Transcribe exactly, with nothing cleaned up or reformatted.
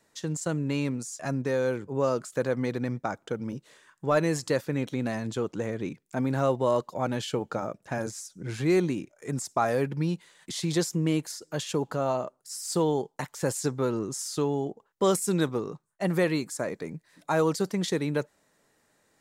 some names and their works that have made an impact on me. One is definitely Nayanjot Lahiri. I mean, her work on Ashoka has really inspired me. She just makes Ashoka so accessible, so personable, and very exciting. I also think Shireen